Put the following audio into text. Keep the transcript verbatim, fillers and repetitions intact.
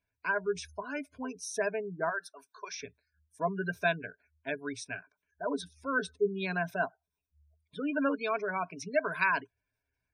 averaged five point seven yards of cushion from the defender every snap. That was first in the N F L. So even though DeAndre Hopkins, he never had